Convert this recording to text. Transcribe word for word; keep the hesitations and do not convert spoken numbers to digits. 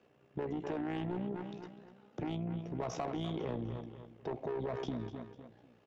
Mediterranean, Pring Wasabi and Takoyaki.